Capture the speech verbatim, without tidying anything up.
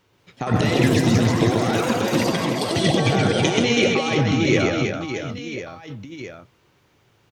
How dangerous these people are. People have any idea.